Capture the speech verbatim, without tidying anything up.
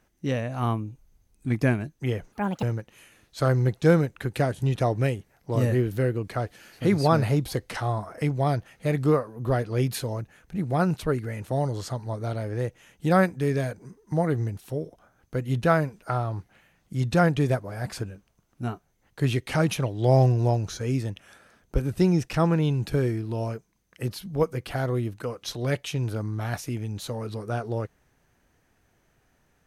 Yeah, um, McDermott. Yeah, Brian McDermott. So McDermott could coach, and you told me, like yeah. he was a very good coach. He, he won smart. heaps of car. He won. He had a good, great lead side, but he won three grand finals or something like that over there. You don't do that. Might have even been four, but you don't. Um, you don't do that by accident. No, because you're coaching a long, long season. But the thing is, coming into like it's what the cattle you've got. Selections are massive in sides like that, like.